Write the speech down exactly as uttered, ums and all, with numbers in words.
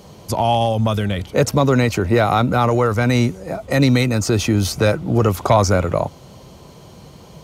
It's all Mother Nature. It's Mother Nature, yeah. I'm not aware of any, any maintenance issues that would have caused that at all.